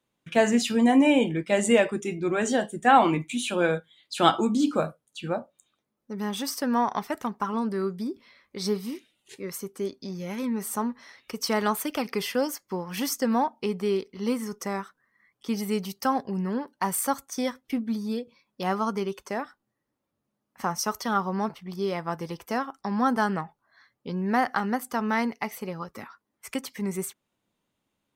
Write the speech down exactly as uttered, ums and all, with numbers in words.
caser sur une année, le caser à côté de nos loisirs, et cetera. On n'est plus sur, euh, sur un hobby, quoi, tu vois. Eh bien, justement, en fait, en parlant de hobby, j'ai vu, que c'était hier, il me semble, que tu as lancé quelque chose pour justement aider les auteurs, qu'ils aient du temps ou non, à sortir, publier et avoir des lecteurs. Enfin, sortir un roman, publier et avoir des lecteurs en moins d'un an. Une ma- un mastermind accélérateur. Est-ce que tu peux nous expliquer ?